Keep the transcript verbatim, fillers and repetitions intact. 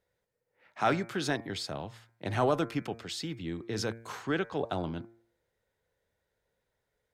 How you present yourself and how other people perceive you is a critical element